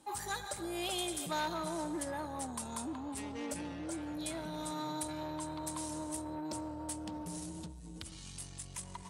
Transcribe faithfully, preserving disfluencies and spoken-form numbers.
khắc ghi vào lòng nhau.